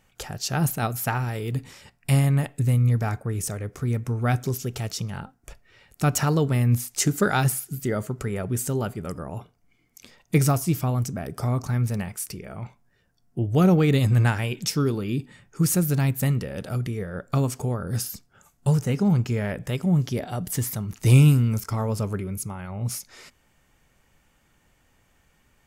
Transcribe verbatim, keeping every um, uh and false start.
catch us outside. And then you're back where you started, Priya breathlessly catching up. Thatala wins, two for us, zero for Priya. We still love you though, girl. Exhausted, you fall into bed. Carl climbs in next to you. What a way to end the night, truly. Who says the night's ended? Oh dear. Oh, of course. Oh, they gonna get, they gonna get up to some things. Carl was overdoing smiles.